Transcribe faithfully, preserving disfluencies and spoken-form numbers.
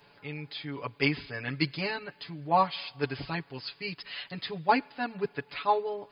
into a basin and began to wash the disciples' feet and to wipe them with the towel